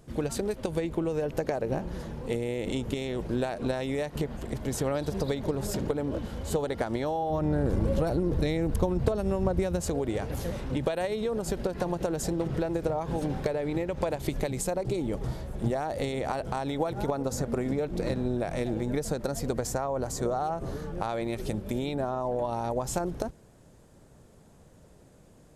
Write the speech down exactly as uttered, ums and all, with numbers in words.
circulación de estos vehículos de alta carga eh, y que la, la idea es que principalmente estos vehículos circulen sobre camión, real, eh, con todas las normativas de seguridad. Y para ello, ¿no es cierto?, estamos estableciendo un plan de trabajo con Carabineros para fiscalizar aquello, ya eh, al, al igual que cuando se prohibió el, el ingreso de tránsito pesado a la ciudad, a Avenida Argentina o a Agua Santa.